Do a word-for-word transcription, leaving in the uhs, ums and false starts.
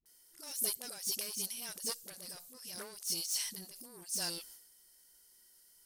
Aastaid tagasi käisin heade sõpradega Põhja-Rootsis nende kuulsal